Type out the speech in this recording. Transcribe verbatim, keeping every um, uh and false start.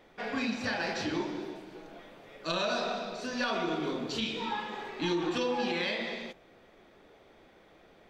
跪下来求，而是要有勇气、有尊严。